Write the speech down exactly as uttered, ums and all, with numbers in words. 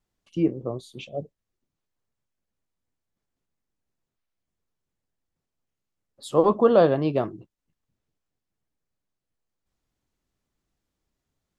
كتير بس مش عارف. بس هو كل اغانيه جامده.